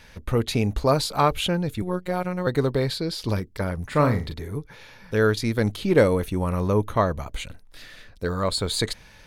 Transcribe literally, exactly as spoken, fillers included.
a Protein Plus option if you work out on a regular basis, like I'm trying to do. There's even keto if you want a low-carb option. There are also six